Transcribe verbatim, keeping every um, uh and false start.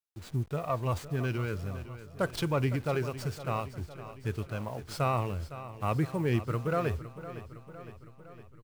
usnuté a vlastně nedojezené. Tak třeba digitalizace státu. Je to téma obsáhlé. A abychom jej probrali,